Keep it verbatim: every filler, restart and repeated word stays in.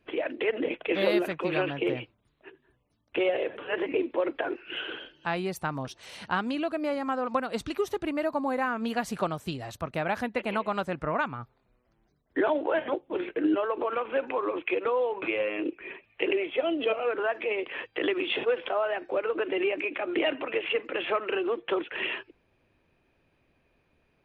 ¿Ya entiendes? Que son las cosas que, que parece que importan. Ahí estamos. A mí lo que me ha llamado... Bueno, explique usted primero cómo era Amigas y Conocidas, porque habrá gente que no conoce el programa. No, bueno, pues no lo conoce por los que no ven televisión. Yo la verdad que televisión estaba de acuerdo que tenía que cambiar porque siempre son reductos